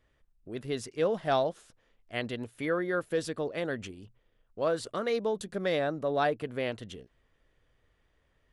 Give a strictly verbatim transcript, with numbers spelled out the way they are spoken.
with his ill health and inferior physical energy, was unable to command the like advantages.